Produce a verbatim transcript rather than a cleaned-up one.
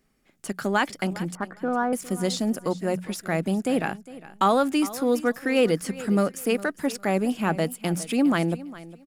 to collect and contextualize physicians' opioid prescribing data. All of these tools were created to promote safer prescribing habits and streamline the